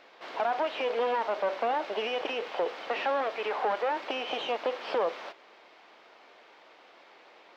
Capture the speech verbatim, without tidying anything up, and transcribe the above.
Рабочая длина ВПП две тридцать. Эшелон перехода тысяча пятьсот.